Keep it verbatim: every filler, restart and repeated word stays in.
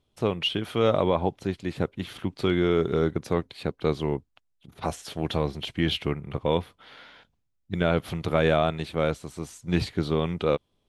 und Schiffe, aber hauptsächlich habe ich Flugzeuge äh, gezockt. Ich habe da so fast zweitausend Spielstunden drauf. Innerhalb von drei Jahren. Ich weiß, das ist nicht gesund,